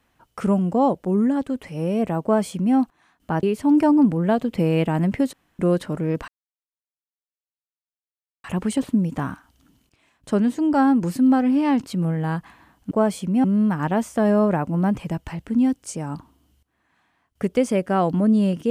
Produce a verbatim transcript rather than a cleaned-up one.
그런 거 몰라도 돼 라고 하시며 마치 성경은 몰라도 돼 라는 표정으로 저를 바라보셨습니다. 저는 순간 무슨 말을 해야 할지 몰라 라고 하시며 음 알았어요 라고만 대답할 뿐이었지요. 그때 제가 어머니에게